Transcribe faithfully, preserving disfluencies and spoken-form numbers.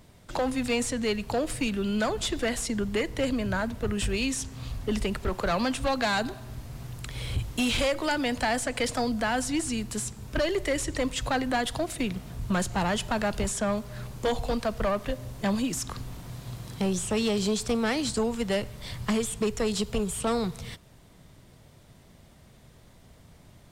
A convivência dele com o filho não tiver sido determinado pelo juiz, ele tem que procurar um advogado e regulamentar essa questão das visitas, para ele ter esse tempo de qualidade com o filho. Mas parar de pagar a pensão por conta própria é um risco. É isso aí, a gente tem mais dúvida a respeito aí de pensão.